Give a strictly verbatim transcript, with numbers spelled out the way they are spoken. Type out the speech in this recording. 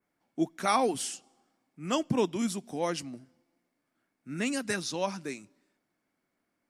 O caos não produz o cosmo, nem a desordem